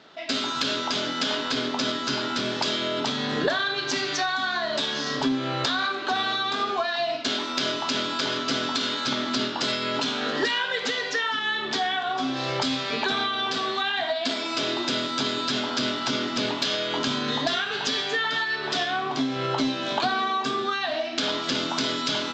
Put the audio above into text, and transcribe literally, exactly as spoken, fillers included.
Love me two times, I'm gone away. Love me two times, girl, I'm gone away. Love me two times, girl, gone away.